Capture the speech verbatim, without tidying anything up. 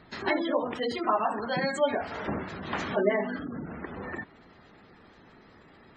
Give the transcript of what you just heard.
哎，你说我们培训爸爸怎么在这坐着？好累。